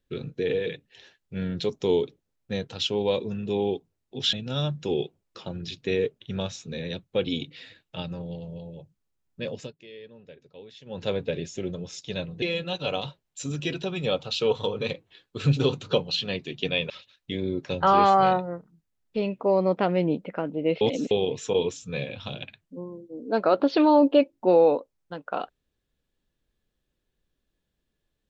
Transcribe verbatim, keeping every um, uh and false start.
るんで、うん、ちょっとね、多少は運動をしたいなと感じていますね。やっぱり、あのーね、お酒飲んだりとか美味しいもの食べたりするのも好きなので、ながら続けるためには多少ね、運動とかもしないといけないなという感じですね。ああ、健康のためにって感じですそうね。そうそうですね。はい。うん、なんか私も結構、なんか